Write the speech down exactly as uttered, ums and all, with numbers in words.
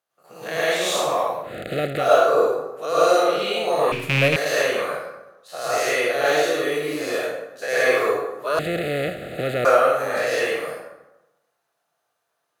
Alada खुंनाय जायोमोन। सासे रायजो बेंगिरिजों जायखौ बाजार होनाय जायोमोन।